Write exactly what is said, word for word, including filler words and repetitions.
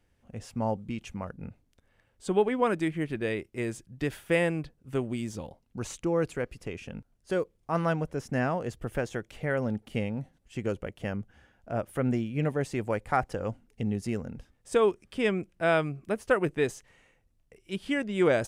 a small beech marten. So what we want to do here today is defend the weasel. Restore its reputation. So online with us now is Professor Carolyn King, she goes by Kim, uh, from the University of Waikato in New Zealand. So Kim, um, let's start with this. Here in the U S,